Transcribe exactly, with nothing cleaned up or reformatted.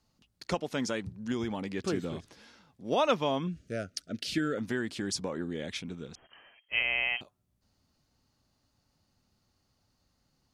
A couple things I really want to get please, to, though. Please. One of them, yeah. I'm cur- I'm very curious about your reaction to this.